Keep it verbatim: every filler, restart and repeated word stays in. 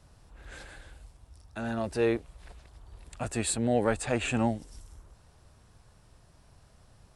And then I'll do, I'll do some more rotational